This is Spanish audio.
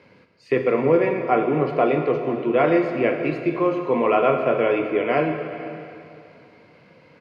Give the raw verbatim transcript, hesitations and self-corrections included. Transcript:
Se promueven algunos talentos culturales y artísticos como la danza tradicional,